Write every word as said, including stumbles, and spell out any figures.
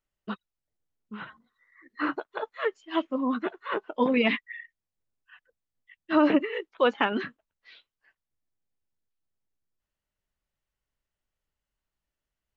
吓死我了！欧元破产了。